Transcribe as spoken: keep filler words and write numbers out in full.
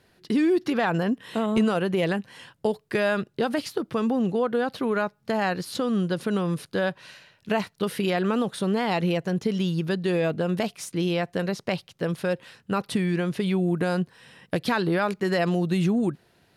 ut i Vänern, ja. I norra delen. Och eh, jag växte upp på en bondgård och jag tror att det här sunda förnuftet, rätt och fel, men också närheten till livet, döden, växtligheten, respekten för naturen, för jorden. Jag kallar ju alltid det moder jord.